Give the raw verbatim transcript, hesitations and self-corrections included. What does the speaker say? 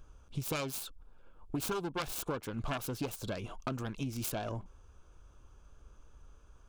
He says, "We saw the Brest squadron pass us yesterday under an easy sail."